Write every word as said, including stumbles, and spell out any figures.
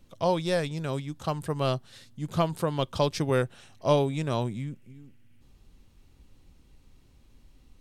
oh yeah, you know, you come from a you come from a culture where, oh, you know, you you